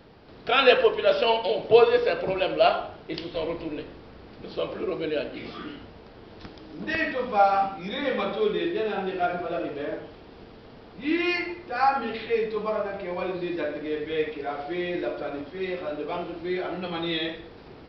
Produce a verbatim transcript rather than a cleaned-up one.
Quand les populations ont posé ces problèmes-là, ils se sont retournés. Nous ne sommes plus revenus à Dieu.